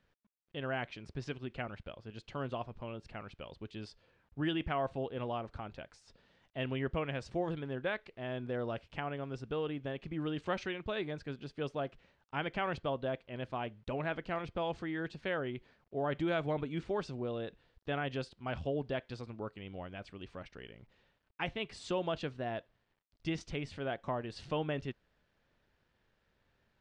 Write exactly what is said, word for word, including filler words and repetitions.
interaction, specifically counterspells. It just turns off opponents' counterspells, which is really powerful in a lot of contexts. And when your opponent has four of them in their deck and they're like counting on this ability, then it can be really frustrating to play against because it just feels like I'm a counterspell deck, and if I don't have a counterspell for your Teferi, or I do have one but you force of will it, then I just my whole deck just doesn't work anymore, and that's really frustrating. I think so much of that distaste for that card is fomented